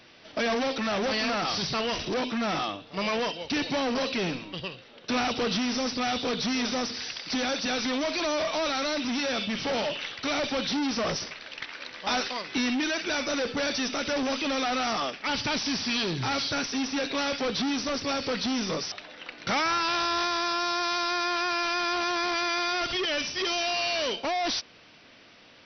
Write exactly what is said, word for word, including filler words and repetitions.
Oh yeah, walk now, walk oh, yeah. now. Sister, walk. Walk now. Mama, walk. Keep on walking. Clap for Jesus, clap for Jesus. She has, she has been walking all, all around here before. Clap for Jesus. And immediately after the prayer, she started walking all around. After six years. After six years, clap for Jesus, clap for Jesus. Kábíyèsí o.